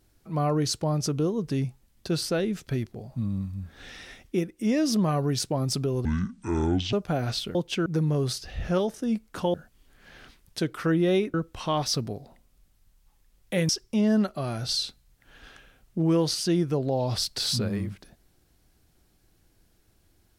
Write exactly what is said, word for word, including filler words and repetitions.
my responsibility to save people. Mm-hmm. It is my responsibility as a pastor to culture the most healthy culture to create possible. And in us, we'll see the lost saved.